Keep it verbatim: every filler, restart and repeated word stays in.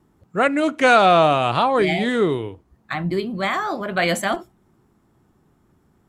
Ranuka, how are Yes, you? I'm doing well. What about yourself?